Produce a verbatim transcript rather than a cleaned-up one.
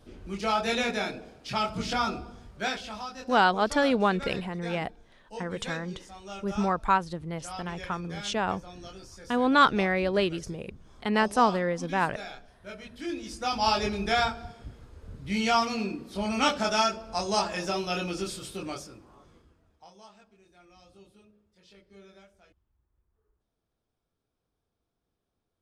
Well, I'll tell you one thing, Henriette, I returned, with more positiveness than I commonly show. I will not marry a lady's maid, and that's all there is about it.